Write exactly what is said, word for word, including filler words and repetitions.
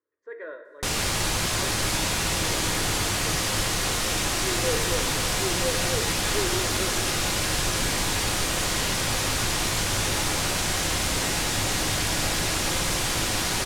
It's like a like.